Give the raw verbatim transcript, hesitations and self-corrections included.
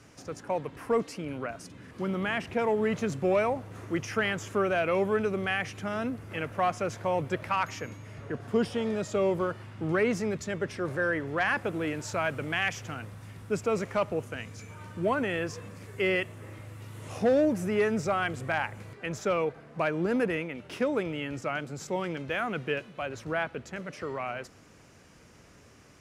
That's called the protein rest. When the mash kettle reaches boil, we transfer that over into the mash tun in a process called decoction. You're pushing this over, raising the temperature very rapidly inside the mash tun. This does a couple of things. One is it holds the enzymes back. And so by limiting and killing the enzymes and slowing them down a bit by this rapid temperature rise,